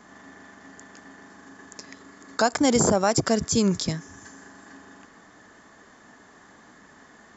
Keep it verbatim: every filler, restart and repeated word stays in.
как нарисовать картинки